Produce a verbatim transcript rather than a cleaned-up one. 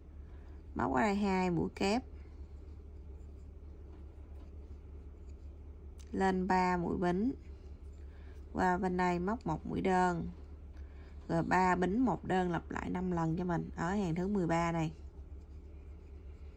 móc ở đây hai mũi kép, lên ba mũi bính, qua bên đây móc một mũi đơn, rồi ba bính một đơn, lặp lại năm lần cho mình ở hàng thứ mười ba này.